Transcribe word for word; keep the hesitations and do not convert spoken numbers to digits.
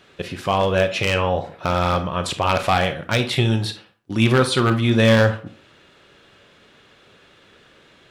If you follow that channel um, on Spotify or iTunes, leave us a review there.